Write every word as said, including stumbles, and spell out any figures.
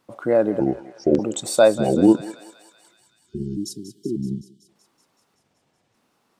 I've created a folder to save my work.